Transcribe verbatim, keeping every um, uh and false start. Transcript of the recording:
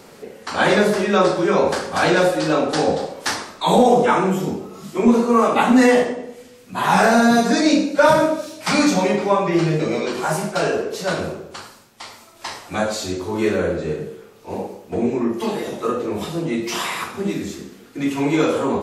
마이너스 일 남고요. 마이너스 일 남고. 어우, 양수. 영분사 끊어놔. 맞네. 맞으니까 그 점이 포함되어 있는 영역을 다 색깔 칠하는 거야. 마치 거기에다가 이제 어 먹물을 뚝 떨어뜨리는 화선지에 쫙 퍼지듯이. 근데 경계가 가로막